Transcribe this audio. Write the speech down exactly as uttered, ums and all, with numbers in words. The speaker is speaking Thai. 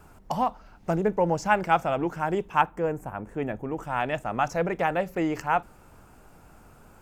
อ๋อตอนนี้เป็นโปรโมชั่นครับสำหรับลูกค้าที่พักเกินสามคืนอย่างคุณลูกค้าเนี่ยสามารถใช้บริการได้ฟรีครับ